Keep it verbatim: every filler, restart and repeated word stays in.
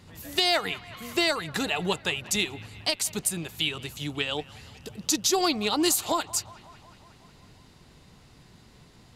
Very, very good at what they do. Experts in the field, if you will. To join me on this hunt.